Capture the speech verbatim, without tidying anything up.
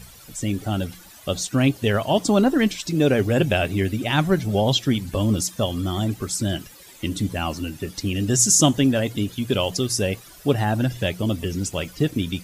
that same kind of, of strength there. Also, another interesting note I read about here, the average Wall Street bonus fell nine percent in two thousand fifteen. And this is something that I think you could also say would have an effect on a business like Tiffany,